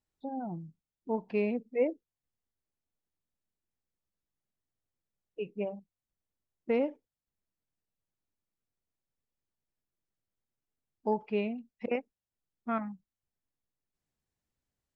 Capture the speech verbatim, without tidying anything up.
अच्छा। ओके फिर। ठीक है। फिर। ओके। फिर। हाँ।